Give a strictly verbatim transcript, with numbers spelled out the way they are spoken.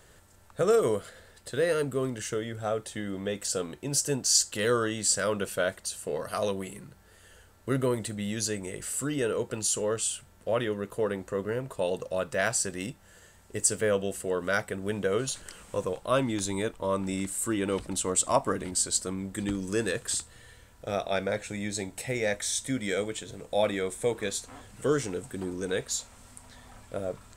Hello! Today I'm going to show you how to make some instant scary sound effects for Halloween. We're going to be using a free and open source audio recording program called Audacity. It's available for Mac and Windows, although I'm using it on the free and open source operating system G N U Linux. Uh, I'm actually using K X Studio, which is an audio focused version of G N U Linux. Uh,